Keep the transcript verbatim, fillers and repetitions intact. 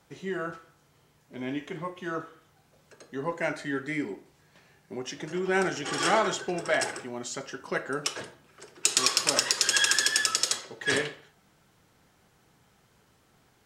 here, and then you can hook your your hook onto your D-loop. And what you can do then is you can draw this spool back. You want to set your clicker for a click. Okay.